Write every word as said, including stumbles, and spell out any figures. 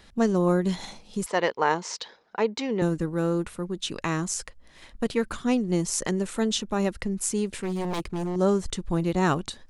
"My lord," he said at last, "I do know the road for which you ask, but your kindness and the friendship I have conceived for you make me loath to point it out.